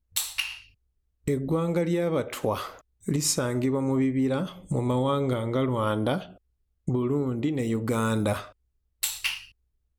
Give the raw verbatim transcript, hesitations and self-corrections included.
Eggwanga ly'Abatwa lisangibwa mu bibira mu mawanga nga Rwanda, Burundi ne Uganda.